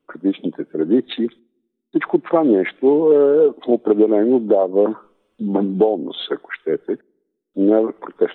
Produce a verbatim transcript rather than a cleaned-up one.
предишните традиции. Всичко това нещо е, определено дава бонус, ако щете, на протестното